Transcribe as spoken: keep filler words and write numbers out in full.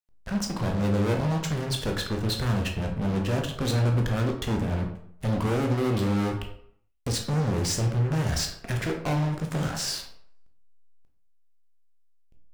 Consequently, they were all transfixed with astonishment when the judge presented the target to them, and gravely observed, "It's only simple math, after all the fuss."